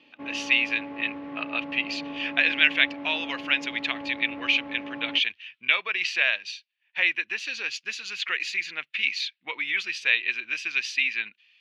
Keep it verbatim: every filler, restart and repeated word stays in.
a season in, uh, of peace. As a matter of fact, all of our friends that we talk to in worship and production, nobody says, hey, that this is a this is a great season of peace. What we usually say is that this is a season